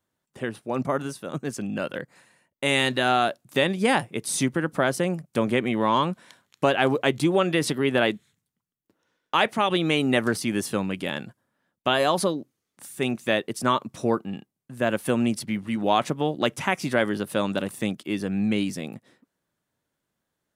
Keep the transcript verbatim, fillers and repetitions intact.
there's one part of this film, there's another. And uh, then, yeah, it's super depressing. Don't get me wrong. But I, I do want to disagree that I I probably may never see this film again. But I also think that it's not important that a film needs to be rewatchable. Like Taxi Driver is a film that I think is amazing.